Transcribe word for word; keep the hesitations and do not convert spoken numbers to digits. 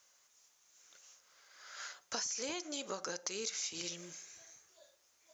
последний богатырь фильм